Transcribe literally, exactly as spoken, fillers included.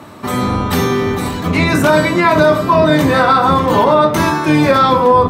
Из огня до полымя, вот и ты, а вот